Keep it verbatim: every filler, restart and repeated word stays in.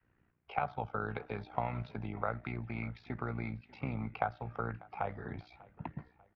Castleford is home to the Rugby League Super League team Castleford Tigers.